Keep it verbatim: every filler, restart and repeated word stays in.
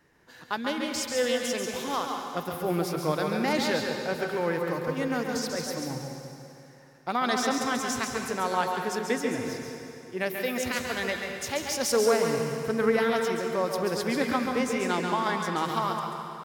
I may be experiencing part of the fullness of God, a measure of the glory of God, but you know there's space for more. And I know sometimes this happens in our life because of busyness. You know, things happen and it takes us away from the reality that God's with us. We become busy in our minds and our heart.